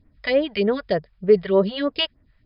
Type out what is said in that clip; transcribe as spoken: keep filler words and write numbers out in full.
कई दिनों तक विद्रोहियों के